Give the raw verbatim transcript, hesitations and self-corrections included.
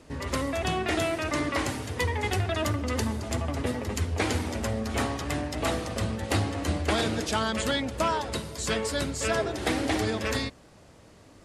When the chimes ring five, six, and seven, we'll be